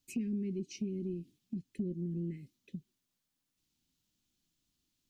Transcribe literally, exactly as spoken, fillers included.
fiamme di ceri attorno al letto.